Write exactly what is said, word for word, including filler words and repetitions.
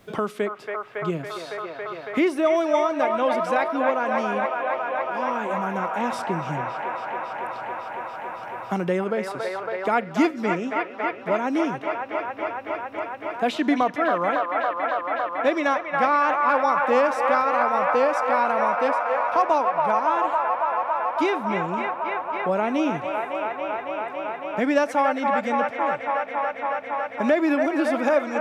perfect gifts. He's the only one that knows exactly what I need. Why am I not asking him on a daily basis? God, give me what I need. That should be my prayer, right? Maybe not, God, I want this. God, I want this. God, I want this. How about, God, give me what I need? Maybe that's how I need to begin to pray. And maybe the windows of heaven